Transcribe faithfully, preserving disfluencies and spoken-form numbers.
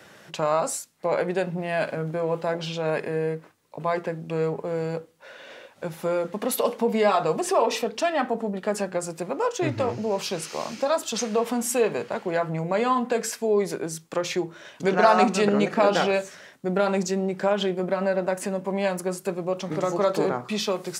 czas, bo ewidentnie było tak, że Obajtek był w, po prostu odpowiadał, wysyłał oświadczenia po publikacjach Gazety Wyborczej mhm. i to było wszystko. Teraz przeszedł do ofensywy, tak? Ujawnił majątek swój, z, z, prosił wybranych Dla dziennikarzy, wybranych, wybranych dziennikarzy i wybrane redakcje, no pomijając Gazetę Wyborczą, która akurat tura. pisze o tych